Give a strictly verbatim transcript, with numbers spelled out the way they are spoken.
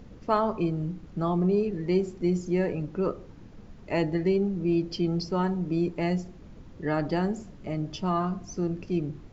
found in nominee list this year include Adelene Wee Chin Suan, B S Rajhans and Chua Soo Khim